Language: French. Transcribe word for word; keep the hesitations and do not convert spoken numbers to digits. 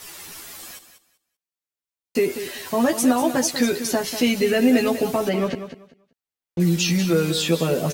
C'est... En fait, c'est marrant parce que ça fait des années maintenant qu'on parle d'alimentation sur YouTube, euh, sur euh,